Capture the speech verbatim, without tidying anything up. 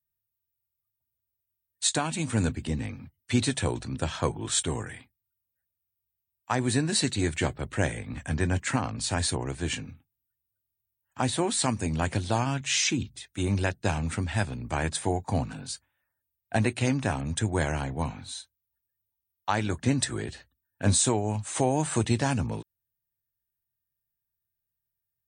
Starting from the beginning, Peter told them the whole story. I was in the city of Joppa praying, and in a trance I saw a vision. I saw something like a large sheet being let down from heaven by its four corners, and it came down to where I was. I looked into it and saw four-footed animals.